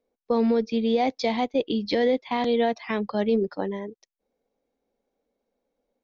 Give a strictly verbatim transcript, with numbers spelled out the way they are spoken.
با مدیریت جهت ایجاد تغییرات همکاری میکنند.